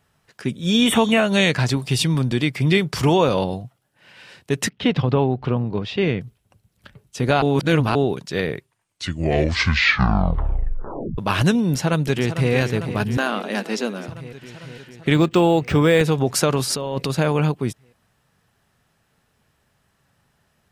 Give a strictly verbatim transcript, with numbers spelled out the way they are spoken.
그 이 성향을 가지고 계신 분들이 굉장히 부러워요. 근데 특히 더더욱 그런 것이 제가 오늘 하고 이제 지금 아홉 시 많은 사람들을 대해야 되고 만나야 되잖아요. 그리고 또 교회에서 목사로서 또 사역을 하고 있